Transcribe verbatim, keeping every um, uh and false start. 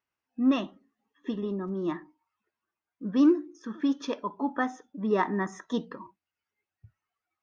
Ne, filino mia, vin sufiĉe okupas via naskito.